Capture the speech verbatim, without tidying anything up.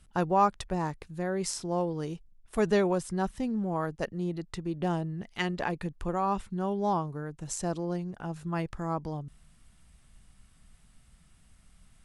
I walked back very slowly, for there was nothing more that needed to be done, and I could put off no longer the settling of my problem.